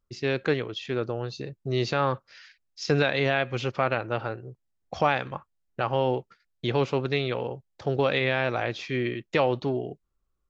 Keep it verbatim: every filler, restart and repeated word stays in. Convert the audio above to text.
一些更有趣的东西。你像现在 A I 不是发展的很快嘛，然后以后说不定有通过 A I 来去调度